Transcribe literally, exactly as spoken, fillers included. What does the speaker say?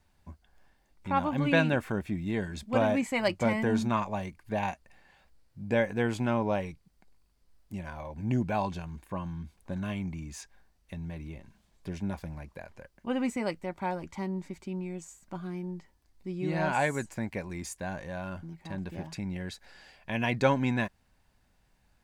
You Probably. Know, I've been there for a few years, what but did we say, like but ten? There's not like that. There, there's no like, you know, New Belgium from the nineties in Medellin. There's nothing like that there. What did we say? Like they're probably like ten, fifteen years behind the U S? Yeah, I would think at least that, yeah. Okay, ten to fifteen yeah. years. And I don't mean that